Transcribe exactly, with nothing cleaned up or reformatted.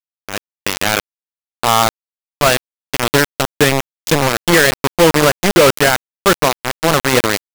I think that. Uh, but you know, there's something similar here. And before we let you go, Jack, first of all, I want to reiterate